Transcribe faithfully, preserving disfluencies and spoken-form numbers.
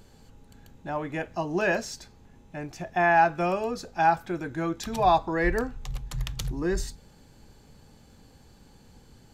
Now we get a list. And to add those after the goTo operator, list